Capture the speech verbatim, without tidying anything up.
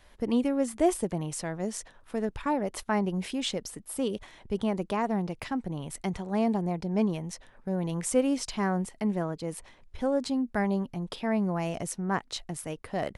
But neither was this of any service, for the pirates, finding few ships at sea, began to gather into companies and to land on their dominions, ruining cities, towns, and villages, pillaging, burning, and carrying away as much as they could.